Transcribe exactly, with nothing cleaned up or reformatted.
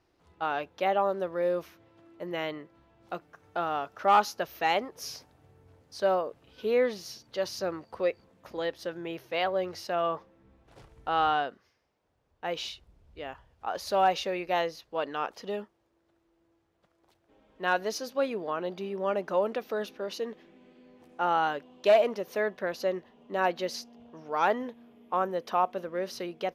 uh, get on the roof, and then uh, uh, cross the fence. So here's just some quick clips of me failing. So uh, I sh yeah. Uh, so I show you guys what not to do. Now this is what you want to do. You want to go into first person, uh, get into third person. Now just run on the top of the roof so you get